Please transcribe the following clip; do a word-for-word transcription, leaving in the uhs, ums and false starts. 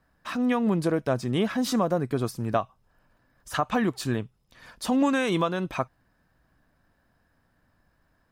학력 문제를 따지니 한심하다 느껴졌습니다. 사팔육칠 님, 청문회에 임하는 박